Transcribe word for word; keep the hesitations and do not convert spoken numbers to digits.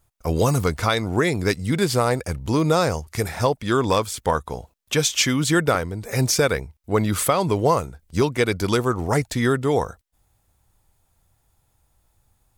A one-of-a-kind ring that you design at Blue Nile can help your love sparkle. Just choose your diamond and setting. When you've found the one, you'll get it delivered right to your door.